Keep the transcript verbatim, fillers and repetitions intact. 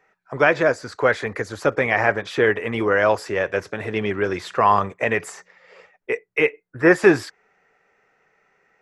I'm glad you asked this question because there's something I haven't shared anywhere else yet that's been hitting me really strong. And it's, it, it this is